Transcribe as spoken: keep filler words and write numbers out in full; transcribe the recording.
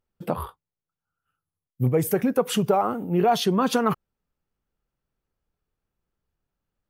בשטח. ובהסתכלות הפשוטה נראה שמה שאנחנו